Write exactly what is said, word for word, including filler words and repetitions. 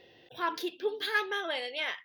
ความคิดพลุ่งพล่านมากเลยนะเนี่ย